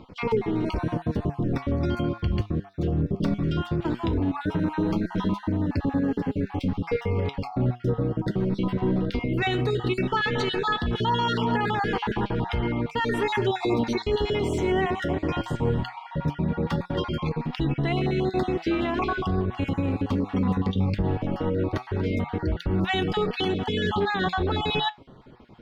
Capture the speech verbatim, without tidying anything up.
Vento que bate na porta, trazendo notícias que tem de alguém. Vento que tem na manhã.